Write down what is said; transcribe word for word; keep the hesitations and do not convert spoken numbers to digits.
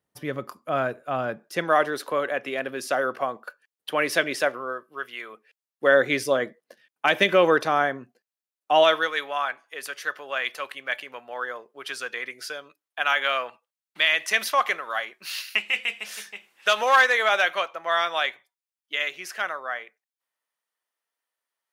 me of a uh, uh, Tim Rogers quote at the end of his Cyberpunk twenty seventy-seven re- review, where he's like, I think over time, all I really want is a triple A Tokimeki Memorial, which is a dating sim. And I go, man, Tim's fucking right. The more I think about that quote, the more I'm like, yeah, he's kind of right.